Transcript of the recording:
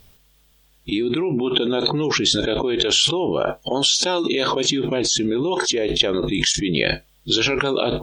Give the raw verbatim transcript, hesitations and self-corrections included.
И вдруг, будто наткнувшись на какое-то слово, он встал и, охватив пальцами локти, оттянутые к спине, зашагал от